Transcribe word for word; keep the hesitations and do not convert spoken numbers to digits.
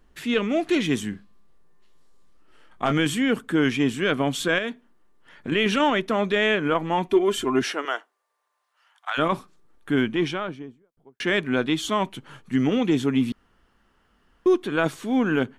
firent monter Jésus. À mesure que Jésus avançait, les gens étendaient leurs manteaux sur le chemin. Alors que déjà Jésus approchait de la descente du mont des Oliviers, toute la foule